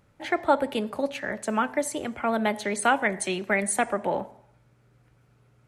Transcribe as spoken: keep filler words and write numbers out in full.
Dutch Republican culture, democracy and parliamentary sovereignty were inseparable.